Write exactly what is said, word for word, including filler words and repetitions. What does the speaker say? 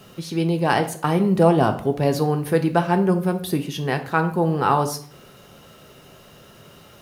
weniger als einen Dollar pro Person für die Behandlung von psychischen Erkrankungen aus.